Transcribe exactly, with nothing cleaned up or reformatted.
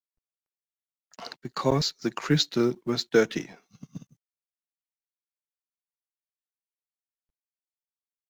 Because the crystal was dirty.